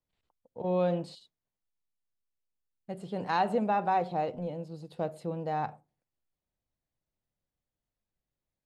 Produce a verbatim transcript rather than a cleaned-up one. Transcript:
Und als ich in Asien war, war ich halt nie in so Situationen, da